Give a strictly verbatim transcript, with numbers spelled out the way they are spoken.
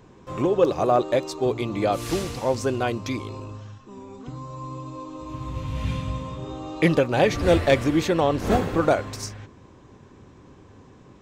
Global Halal Expo India twenty nineteen. International Exhibition on Food Products.